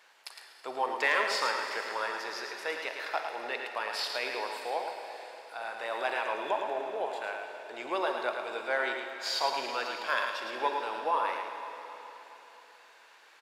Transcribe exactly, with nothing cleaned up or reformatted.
The one downside of drip lines is that if they get cut or nicked by a spade or a fork, uh, they'll let out a lot more water, and you will end up with a very soggy, muddy patch, and you won't know why.